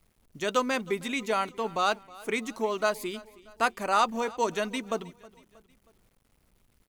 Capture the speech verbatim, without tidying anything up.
ਜਦੋਂ ਮੈਂ ਬਿਜਲੀ ਜਾਣ ਤੋਂ ਬਾਅਦ ਫਰਿੱਜ ਖੋਲ੍ਹਦਾ ਸੀ ਤਾਂ ਖ਼ਰਾਬ ਹੋਏ ਭੋਜਨ ਦੀ ਬਦਬੂ